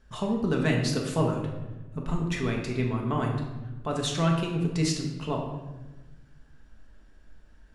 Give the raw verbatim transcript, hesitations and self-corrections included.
Horrible events that followed are punctuated in my mind by the striking of a distant clock.